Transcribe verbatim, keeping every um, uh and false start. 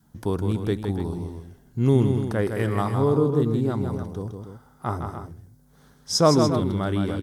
por ni pecului, nunc cae en la horo de nia morto. Amen. Saluton Maria,